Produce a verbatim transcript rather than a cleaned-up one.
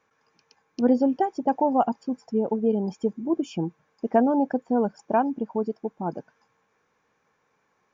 В результате такого отсутствия уверенности в будущем экономика целых стран приходит в упадок.